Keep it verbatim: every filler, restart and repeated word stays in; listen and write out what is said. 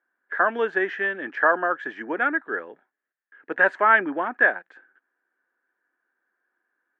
Caramelization and char marks as you would on a grill. But that's fine, we want that.